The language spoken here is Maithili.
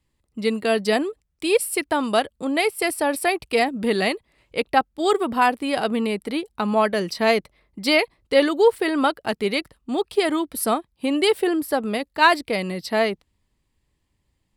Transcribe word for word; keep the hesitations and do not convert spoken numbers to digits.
जिनकर जन्म तीस सितम्बर उन्नैस सए सड़सठि केँ भेलनि, एकटा पूर्व भारतीय अभिनेत्री आ मॉडल छथि जे तेलुगु फिल्मक अतिरिक्त मुख्य रूपसँ हिन्दी फिल्मसबमे काज कयने छथि।